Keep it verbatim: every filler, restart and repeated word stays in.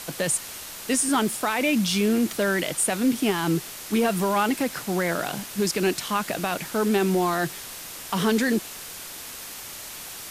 with this. This is on Friday, June third at seven p.m. We have Veronica Carrera, who's going to talk about her memoir, one hundred